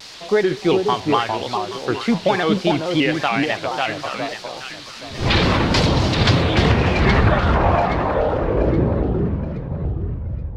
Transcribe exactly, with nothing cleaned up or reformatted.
Upgraded fuel pump modules for two point oh T P S I and episodic.